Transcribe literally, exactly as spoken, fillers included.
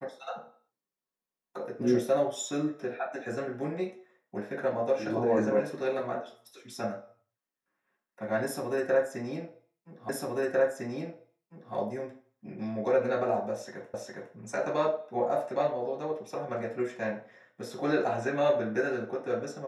سنة اتناشر مم. سنة وصلت لحد الحزام البني، والفكرة ما اقدرش اخد الله الحزام اكبر. الاسود غير لما عندي خمستاشر سنة. فكان لسه فاضلي ثلاث سنين لسه فاضلي ثلاث سنين هقضيهم مجرد ان انا بلعب بس كده بس كده. من ساعتها بقى وقفت بقى الموضوع دوت، وبصراحة ما رجعتلوش تاني. بس كل الأحزمة بالبدل اللي كنت بلبسها